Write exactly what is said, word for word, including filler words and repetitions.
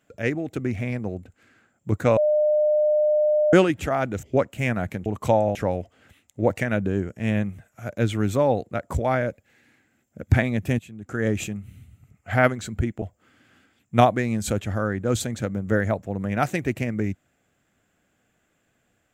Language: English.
able to be handled because I really tried to, what can I control, control, what can I do? And as a result, that quiet, that paying attention to creation, having some people, not being in such a hurry, those things have been very helpful to me. And I think they can be